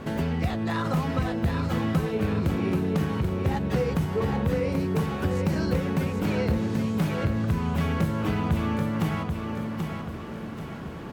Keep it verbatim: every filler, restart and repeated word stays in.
Get down on my knees and pray that they go away, but still living here.